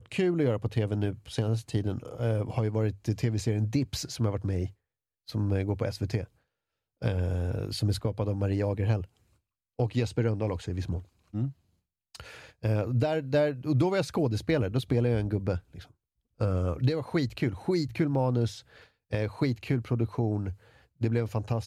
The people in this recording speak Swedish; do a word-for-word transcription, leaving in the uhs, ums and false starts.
kul att göra på tv nu på senaste tiden uh, har ju varit tv-serien Dips som jag varit med i, som uh, går på S V T. Uh, som är skapad av Maria Agerhäll. Och Jesper Rönndahl också i viss mån. Mm. Uh, där, där, och då var jag skådespelare, då spelade jag en gubbe. Liksom. Uh, det var skitkul, skitkul manus, uh, skitkul produktion. Det blev en fantastisk